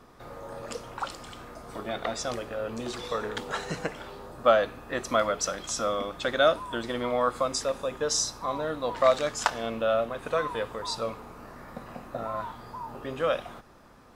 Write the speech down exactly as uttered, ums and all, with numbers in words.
I sound like a news reporter, but it's my website, so check it out. There's going to be more fun stuff like this on there, little projects, and uh, my photography, of course, so uh, hope you enjoy it.